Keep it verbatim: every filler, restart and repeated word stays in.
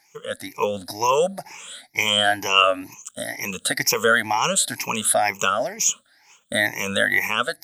at the Old Globe, and um, and the tickets are very modest. They're twenty-five dollars, and, and there you have it.